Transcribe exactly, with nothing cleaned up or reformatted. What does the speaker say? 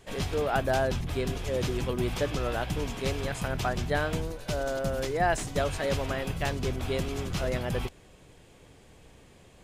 Itu ada game uh, di Evil Within, menurut aku game yang sangat panjang. Uh, ya sejauh saya memainkan game-game uh, yang ada di